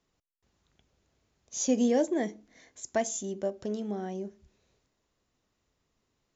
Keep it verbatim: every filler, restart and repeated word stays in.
серьезно спасибо понимаю